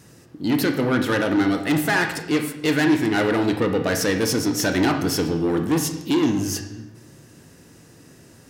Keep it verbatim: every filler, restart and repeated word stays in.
You took the words right out of my mouth. In fact, if, if anything, I would only quibble by saying this isn't setting up the Civil War. This is